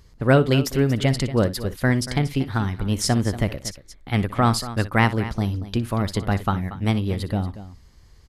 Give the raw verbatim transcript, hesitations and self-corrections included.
The road leads through majestic woods with ferns ten feet high beneath some of the thickets, and across the gravelly plain deforested by fire many years ago.